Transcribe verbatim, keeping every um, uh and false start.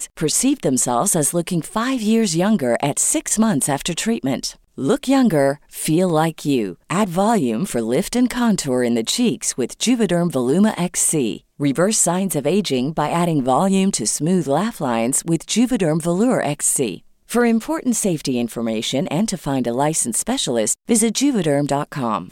perceived themselves as looking five years younger at six months after treatment. Look younger, feel like you. Add volume for lift and contour in the cheeks with Juvederm Voluma X C. Reverse signs of aging by adding volume to smooth laugh lines with Juvederm Volure X C. For important safety information and to find a licensed specialist, visit Juvederm dot com.